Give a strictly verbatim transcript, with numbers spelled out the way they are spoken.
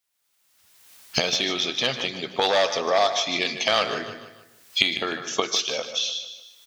As he was attempting to pull out the rocks he encountered, he heard footsteps.